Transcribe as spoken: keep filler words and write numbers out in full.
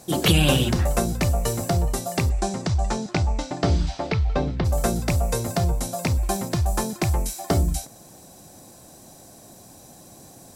E-Game.